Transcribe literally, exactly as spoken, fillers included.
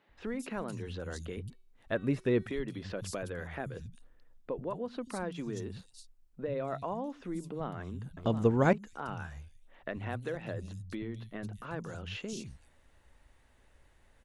Three calendars at our gate. At least they appear to be such by their habit. But what will surprise you is, they are all three blind of the right eye, and have their heads, beards, and eyebrows shaved.